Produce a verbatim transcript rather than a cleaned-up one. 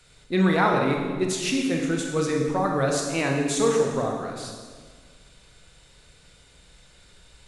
In reality, its chief interest was in progress and in social progress.